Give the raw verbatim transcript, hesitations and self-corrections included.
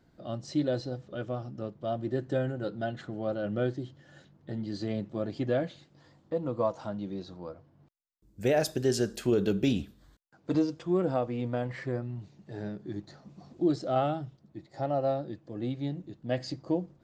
An Ziel is einfach dat waar we dit tuinen, dat mensen worden ermutigt en gezegend worden gedurcht en nog God aangewezen worden. Wer is bij deze tour dabei? Bij deze tour hebben we mensen uh, uit U S A, uit Canada, uit Bolivien, uit Mexico.